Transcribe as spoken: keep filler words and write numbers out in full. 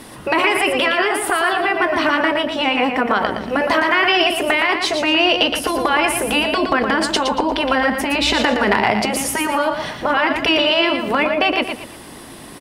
महज ग्यारह साल में मंधाना ने किया यह कमाल। मंधाना ने इस मैच में एक सौ बाईस गेंदों पर दस चौकों की मदद से शतक बनाया, जिससे वह भारत के लिए वनडे के